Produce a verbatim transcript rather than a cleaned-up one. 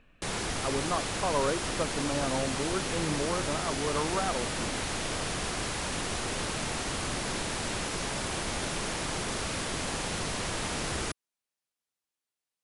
I would not tolerate such a man on board any more than I would a rattlesnake.